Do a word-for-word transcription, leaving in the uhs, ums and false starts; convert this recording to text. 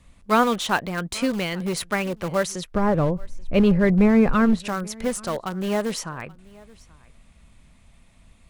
Ronald shot down two men who sprang at the horse's bridle, and he heard Mary Armstrong's pistol on the other side.